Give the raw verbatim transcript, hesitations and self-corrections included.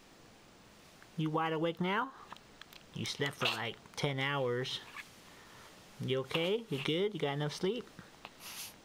You wide awake now? You slept for like ten hours. You okay? You good? You got enough sleep?